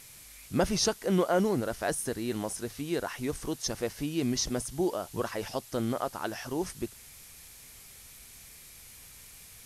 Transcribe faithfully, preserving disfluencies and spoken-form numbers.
ما في شك انه قانون رفع السرية المصرفية رح يفرض شفافية مش مسبوقة ورح يحط النقط على الحروف بك